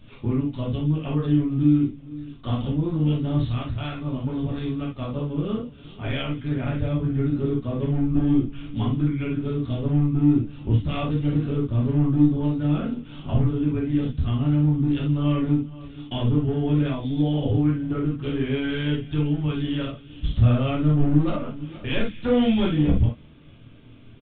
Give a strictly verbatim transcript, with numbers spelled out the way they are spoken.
ഒരു കദമ് അവിടെയുണ്ട്. കദമ് എന്ന് പറഞ്ഞാൽ സാധാരണ നമ്മൾ പറയുന്ന കദമ്, അയാൾക്ക് രാജാവിന്റെ അടുക്കൽ കദമുണ്ട്, മന്ത്രിയുടെ അടുക്കൽ കദമുണ്ട്, ഉസ്താദിന്റെ അടുക്കൽ കദമുണ്ട് എന്ന് പറഞ്ഞാൽ അവിടെ ഒരു വലിയ സ്ഥാനമുണ്ട് എന്നാണ്. അതുപോലെ അല്ലാഹുവിന്റെ അടുക്കൽ ഏറ്റവും വലിയ സ്ഥാനമുള്ള ഏറ്റവും വലിയ